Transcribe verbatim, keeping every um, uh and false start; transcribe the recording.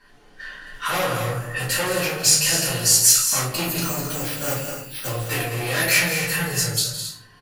However, heterogeneous catalysts are difficult to observe, so their reaction mechanisms